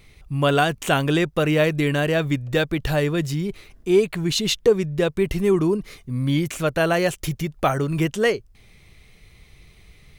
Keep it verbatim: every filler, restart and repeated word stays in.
मला चांगले पर्याय देणाऱ्या विद्यापीठाऐवजी एक विशिष्ट विद्यापीठ निवडून मीच स्वतःला या स्थितीत पाडून घेतलंय.